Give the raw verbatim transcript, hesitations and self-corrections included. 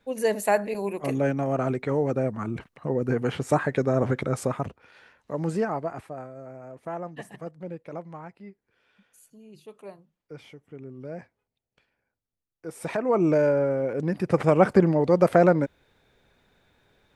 قول زي ما ساعات بيقولوا كده. الله ينور عليك، هو ده يا معلم، هو ده يا باشا، صح كده على فكرة يا سحر. مذيعة بقى، ففعلا بستفاد من الكلام معاكي. ميرسي، شكرا. الشكر لله. بس حلوة ال- ان انت تطرقتي للموضوع ده فعلا.